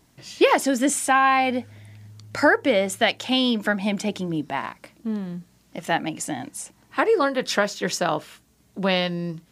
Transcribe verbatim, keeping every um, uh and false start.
Yeah, so it was this side purpose that came from him taking me back, mm. if that makes sense. How do you learn to trust yourself when